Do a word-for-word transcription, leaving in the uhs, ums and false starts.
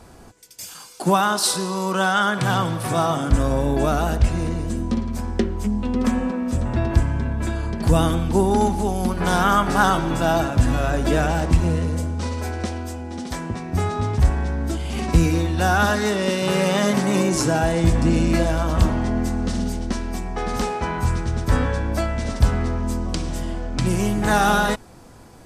kwa sura na mfano wake, kwa nguvu na mamlaka yake, ila yeye ni zaidi ya nina